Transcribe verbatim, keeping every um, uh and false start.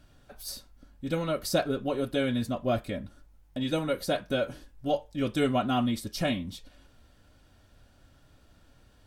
you don't want to accept that what you're doing is not working, and you don't want to accept that what you're doing right now needs to change.